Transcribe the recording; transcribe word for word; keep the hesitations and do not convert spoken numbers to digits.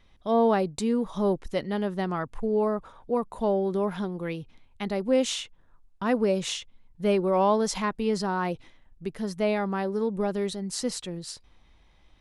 Oh, I do hope that none of them are poor or cold or hungry, and I wish, I wish, they were all as happy as I, because they are my little brothers and sisters."